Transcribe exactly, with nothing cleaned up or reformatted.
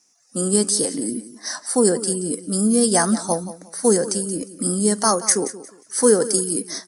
名曰铁驴；复有地狱，名曰羊童；复有地狱，名曰抱柱；复有地狱，